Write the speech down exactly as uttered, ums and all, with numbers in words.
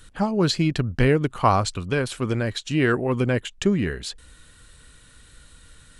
How was he to bear the cost of this for the next year or the next two years?